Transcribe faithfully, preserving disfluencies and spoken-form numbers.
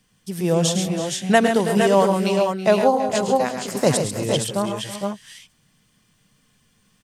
βιώσει, να με το βιώνει. Εγώ, εγώ, χθες το βιώσω αυτό.